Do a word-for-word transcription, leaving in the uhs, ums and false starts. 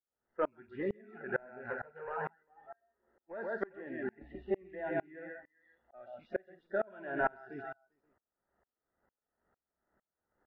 from Virginia, the, the West Virginia. She came down here. Uh, she said she was coming, and I said,